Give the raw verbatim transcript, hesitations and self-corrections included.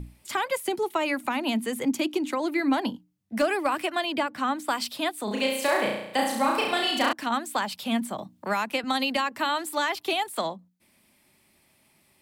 Time to simplify your finances and take control of your money. Go to rocketmoney.com slash cancel to get started. That's rocketmoney.com slash cancel. rocketmoney.com slash cancel.